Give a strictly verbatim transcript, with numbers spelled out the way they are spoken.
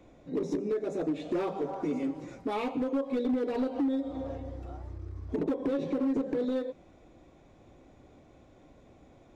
को सुनने का सब इश्तियाक रखते हैं। मैं आप लोगों के लिए अदालत में उनको पेश करने से पहले